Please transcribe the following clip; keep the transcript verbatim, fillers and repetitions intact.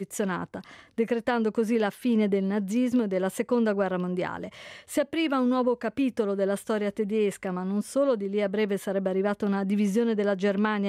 decretando così la fine del nazismo e della seconda guerra mondiale. Si apriva un nuovo capitolo della storia tedesca, ma non solo, di lì a breve sarebbe arrivata una divisione della Germania